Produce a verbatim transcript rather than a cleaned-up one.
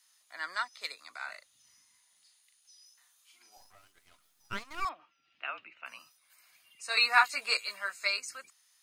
And I'm not kidding about it. She won't run into him. I know. That would be funny. So you have to get in her face with